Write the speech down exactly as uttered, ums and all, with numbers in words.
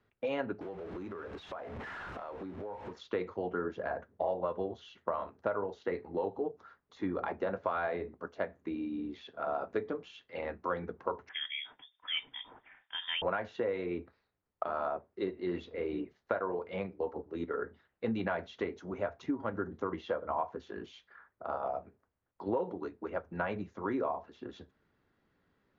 and the global leader in this fight. Uh, we work with stakeholders at all levels, from federal, state, and local, to identify and protect these uh, victims and bring the perpetrators. When I say uh, it is a federal and global leader in the United States, we have two hundred thirty-seven offices. Um, globally, we have ninety-three offices.